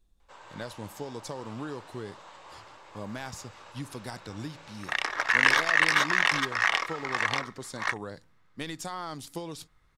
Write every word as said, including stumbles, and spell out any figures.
And that's when Fuller told him real quick, well, Master, you forgot the leap year. When they added in the leap year, Fuller was one hundred percent correct. Many times, Fuller